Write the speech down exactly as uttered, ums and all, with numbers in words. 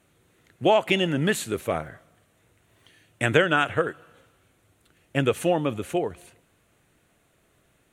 walking in the midst of the fire, and they're not hurt. And the form of the fourth,